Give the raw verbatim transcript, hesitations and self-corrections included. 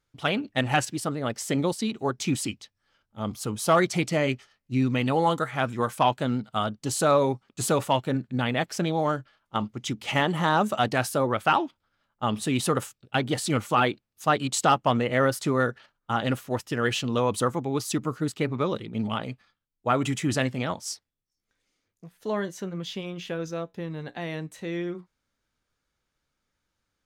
plane, and it has to be something like single seat or two seat. Um, so sorry, Tay-Tay, you may no longer have your Falcon uh, Dassault, Dassault Falcon nine X anymore, um, but you can have a Dassault Rafale. Um, so you sort of, I guess, you know, fly fly each stop on the Eras Tour uh, in a fourth generation low observable with Super Cruise capability. I mean, why, why would you choose anything else? Florence and the Machine shows up in an A N two.